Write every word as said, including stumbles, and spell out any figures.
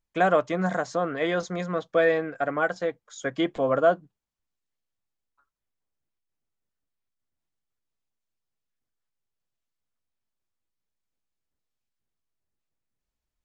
Claro, tienes razón. Ellos mismos pueden armarse su equipo, ¿verdad?